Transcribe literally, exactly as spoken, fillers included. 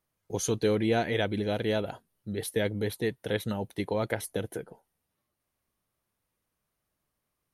Oso teoria erabilgarria da, besteak beste tresna optikoak aztertzeko.